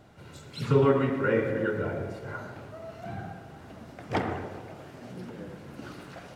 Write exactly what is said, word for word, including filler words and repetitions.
So, Lord, we pray for your guidance now.